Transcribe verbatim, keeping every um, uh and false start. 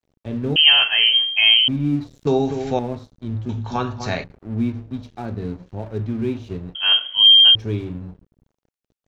and no be so forced into contact with each other for a duration train